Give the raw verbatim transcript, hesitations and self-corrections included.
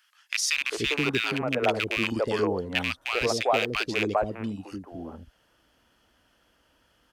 essendo firma della Repubblica Bologna, per la quale procede il Patto di Cultura.